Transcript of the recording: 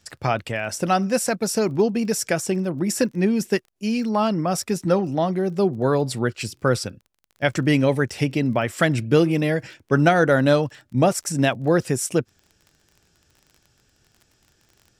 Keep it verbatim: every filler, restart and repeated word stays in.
Podcast, and on this episode, we'll be discussing the recent news that Elon Musk is no longer the world's richest person. After being overtaken by French billionaire Bernard Arnault, Musk's net worth has slipped